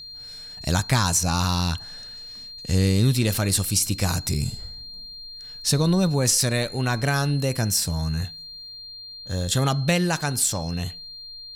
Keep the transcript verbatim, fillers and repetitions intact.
è la casa, è inutile fare i sofisticati. Secondo me può essere una grande canzone, eh, cioè una bella canzone.